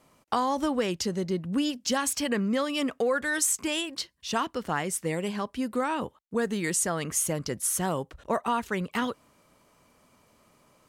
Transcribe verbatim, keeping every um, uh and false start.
all the way to the did we just hit a million orders stage? Shopify's there to help you grow. Whether you're selling scented soap or offering out